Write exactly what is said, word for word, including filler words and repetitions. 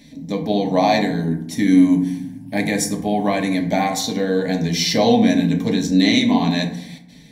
the bull rider to, I guess, the bull riding ambassador and the showman, and to put his name on it.